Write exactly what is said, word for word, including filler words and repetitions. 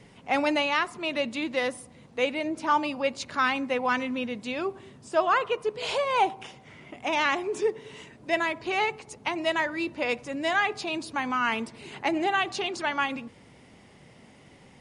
And when they asked me to do this, they didn't tell me which kind they wanted me to do, so I get to pick. And then I picked, and then I repicked, and then I changed my mind, and then I changed my mind.